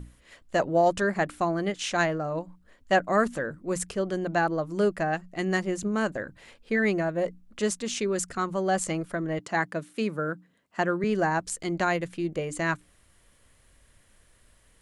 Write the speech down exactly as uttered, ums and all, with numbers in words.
that Walter had fallen at Shiloh, that Arthur was killed in the Battle of Leucah, and that his mother, hearing of it just as she was convalescing from an attack of fever, had a relapse and died a few days after.